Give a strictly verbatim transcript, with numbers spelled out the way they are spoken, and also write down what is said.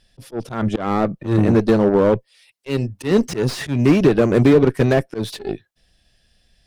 full-time job in, mm. in the dental world, and dentists who needed them, and be able to connect those two.